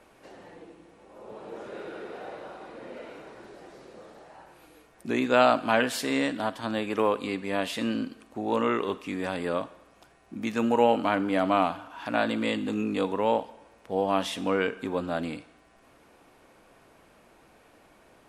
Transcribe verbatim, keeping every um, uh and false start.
너희가 말세에 나타내기로 예비하신 구원을 얻기 위하여 믿음으로 말미암아 하나님의 능력으로 보호하심을 입었나니